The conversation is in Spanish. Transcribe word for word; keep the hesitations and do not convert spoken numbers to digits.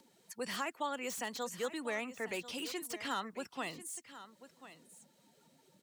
With high-quality essentials you'll be wearing for vacations to come with Quince.